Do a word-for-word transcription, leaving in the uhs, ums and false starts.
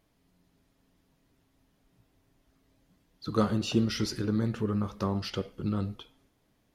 Sogar ein chemisches Element wurde nach Darmstadt benannt.